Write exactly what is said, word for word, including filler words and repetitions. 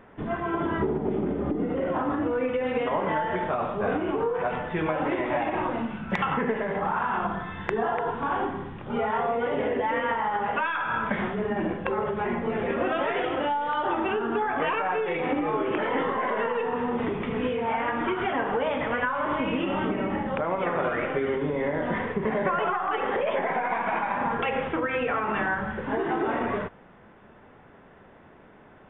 What are you doing? Don't hurt yourself, Steph. That's too much in your head. Wow. That was fun. Yeah, look at that. Stop! I'm going to start my foot. There you go. I'm going to start laughing. Yeah, she's going to win. I mean, all she beats you. I want to put a food in here. Probably have like, like three on there.